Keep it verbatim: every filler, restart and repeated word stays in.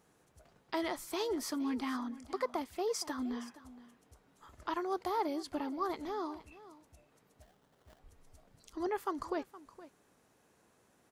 And a thing somewhere down. Look at that face down there. I don't know what that is, but I want it now. I wonder if I'm quick.